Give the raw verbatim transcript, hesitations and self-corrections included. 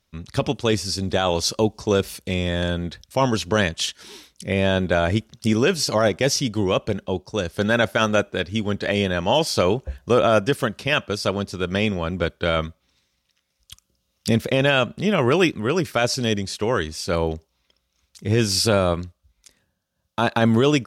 a couple places in Dallas, Oak Cliff and Farmers Branch. And uh, he, he lives, or I guess he grew up in Oak Cliff. And then I found out that he went to A and M also, a different campus. I went to the main one, but, um, and, and uh, you know, really, really fascinating stories. So his, um, I, I'm really